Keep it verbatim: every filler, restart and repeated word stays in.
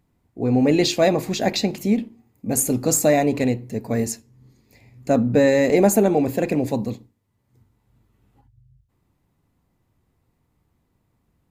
وممل شويه، ما فيهوش اكشن كتير، بس القصه يعني كانت كويسه. طب آه، ايه مثلا ممثلك المفضل؟